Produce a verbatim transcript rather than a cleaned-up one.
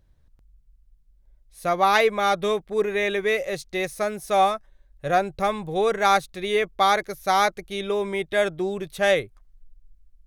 सवाइ माधोपुर रेलवे स्टेशनसँ रणथम्भोर राष्ट्रीय पार्क सात किलोमीटर दूर छै।